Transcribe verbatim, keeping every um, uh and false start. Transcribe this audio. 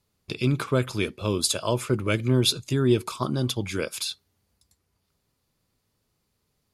incorrectly opposed to Alfred Wegener's theory of continental drift.